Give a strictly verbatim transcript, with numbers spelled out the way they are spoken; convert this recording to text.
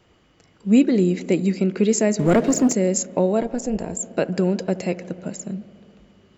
We believe that you can criticize what a person says or what a person does, but don't attack the person.